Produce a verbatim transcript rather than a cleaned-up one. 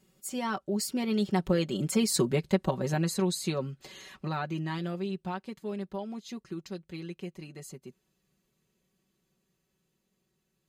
usmjerenih na pojedince i subjekte povezane s Rusijom. Vladin najnoviji paket vojne pomoći uključuje otprilike trideset